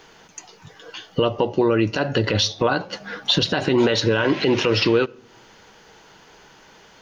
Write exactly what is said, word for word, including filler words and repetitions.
La popularitat d'aquest plat s'està fent més gran entre els jueus.